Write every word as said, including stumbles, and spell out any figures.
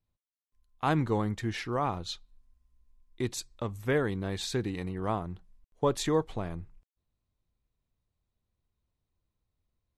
I'm going to Shiraz. It's a very nice city in Iran. What's your plan?